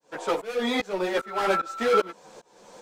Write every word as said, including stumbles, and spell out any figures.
So very easily, if you wanted to steal them,